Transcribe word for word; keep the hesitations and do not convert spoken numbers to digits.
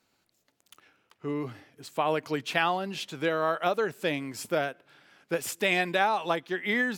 who is follically challenged. There are other things that, that stand out, like your ears